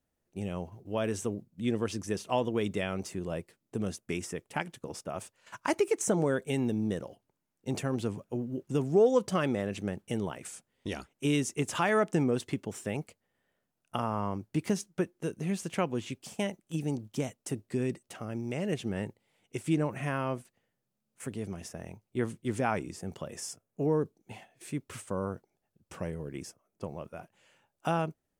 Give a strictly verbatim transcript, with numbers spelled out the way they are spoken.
you know, why does the universe exist, all the way down to like the most basic tactical stuff. I think it's somewhere in the middle in terms of the role of time management in life. Yeah. Is it's higher up than most people think. Um, because, but the, here's the trouble is you can't even get to good time management if you don't have, forgive my saying, your your values in place, or if you prefer priorities. Don't love that. Um,